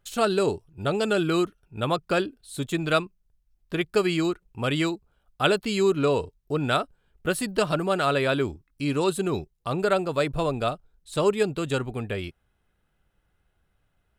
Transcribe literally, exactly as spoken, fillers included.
రాష్ట్రాల్లో నంగనల్లూరు, నమక్కల్, సుచింద్రం, త్రిక్కవియూర్ మరియు అలతియూర్ లో ఉన్న ప్రసిద్ధ హనుమాన్ ఆలయాలు ఈ రోజును అంగరంగ వైభవంగా, శౌర్యంతో జరుపుకుంటాయి.